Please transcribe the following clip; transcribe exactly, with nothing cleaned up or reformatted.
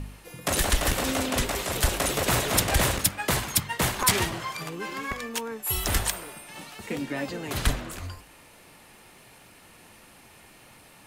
Congratulations.